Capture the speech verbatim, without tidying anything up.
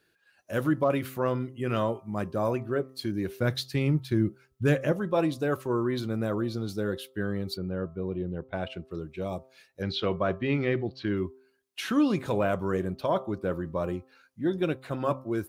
Everybody from, you know, my dolly grip to the effects team to the, everybody's there for a reason, and that reason is their experience and their ability and their passion for their job. And so by being able to truly collaborate and talk with everybody, you're going to come up with